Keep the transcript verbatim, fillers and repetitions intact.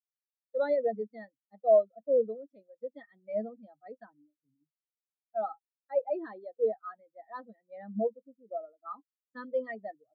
ကျမရဲ့ resistance အတော်အတိုဆုံးအချိန် resistance အနည်းဆုံးအချိန်က vibes စာနေတယ်ဆိုရင်အဲ့တော့အဲ့အဲ့ဟာကြီးကကိုယ့်ရဲ့အားနေချက်အဲ့ဒါဆိုရင်အများအား mode တစ်ခုခုသွားတော့၎င်း something like that လို့